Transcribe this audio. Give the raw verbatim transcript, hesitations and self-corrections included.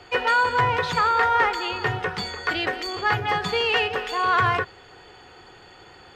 नवशालिनी त्रिभुवन विख्यात।